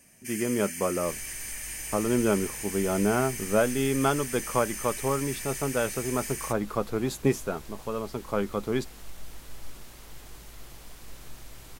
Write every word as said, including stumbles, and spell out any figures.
دیگه میاد بالا. حالا نمیدونم این خوبه یا نه، ولی منو به کاریکاتور میشناسن در صورتی مثلا کاریکاتوریست نیستم. من خودم مثلا کاریکاتوریست